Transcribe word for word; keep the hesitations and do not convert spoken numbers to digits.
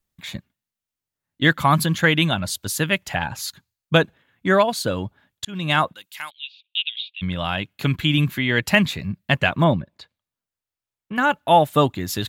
You're concentrating on a specific task, but you're also tuning out the countless other stimuli competing for your attention at that moment. Not all focus is